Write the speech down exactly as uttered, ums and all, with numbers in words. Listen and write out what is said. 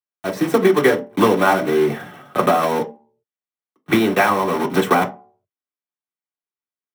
I've seen some people get a little mad at me about being down on the, this rap